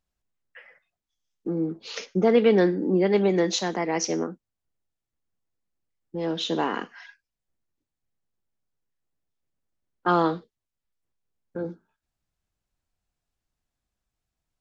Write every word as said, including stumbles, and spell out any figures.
嗯，你在那边能你在那边能吃到大闸蟹吗？没有是吧？啊，嗯